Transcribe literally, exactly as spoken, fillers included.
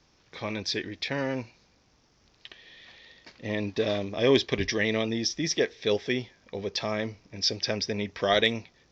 condensate return. And um, I always put a drain on these. These get filthy over time, and sometimes they need prodding